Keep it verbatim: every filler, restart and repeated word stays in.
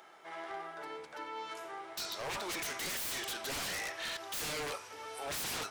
I want to introduce you today to one of